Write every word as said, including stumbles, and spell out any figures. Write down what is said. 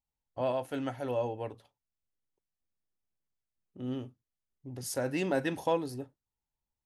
اه اه، فيلم حلو قوي برضه. امم. بس قديم قديم خالص ده.